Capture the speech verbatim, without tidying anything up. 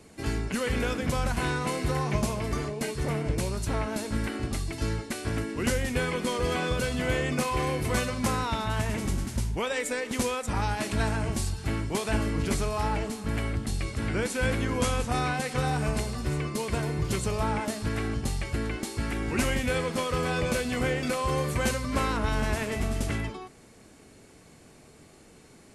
You ain't nothing but a hound dog, crying all the time. Well, you ain't never gonna have it, and you ain't no friend of mine. Well, they said you was high class. Well, that was just a lie. They said you was high class. Well, that was just a lie. Well, you ain't never gonna have it, and you ain't no friend of mine.